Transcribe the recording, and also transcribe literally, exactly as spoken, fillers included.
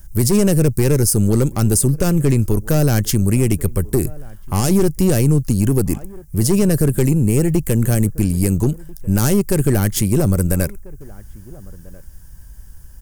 விஜயநகர பேரரசு மூலம் அந்த சுல்தான்களின் பொற்கால ஆட்சி முறியடிக்கப்பட்டு ஆயிரத்தி ஐநூத்தி இருபதில் விஜயநகர்களின் நேரடி கண்காணிப்பில் இயங்கும் நாயக்கர்கள் ஆட்சியில் அமர்ந்தனர்.